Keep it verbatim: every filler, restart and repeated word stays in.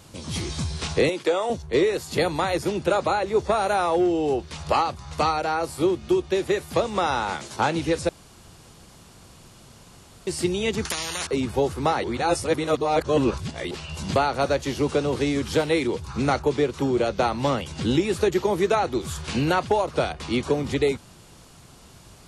Então, este é mais um trabalho para o Paparazzo do T V Fama. Aniversário Sininha de Paula e Wolf Maio. Irás Rebino do Acol. Barra da Tijuca, no Rio de Janeiro, na cobertura da mãe. Lista de convidados na porta e com direito